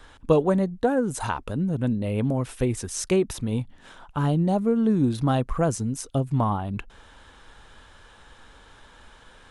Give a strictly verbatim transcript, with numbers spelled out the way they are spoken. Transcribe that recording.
But when it does happen that a name or face escapes me, I never lose my presence of mind.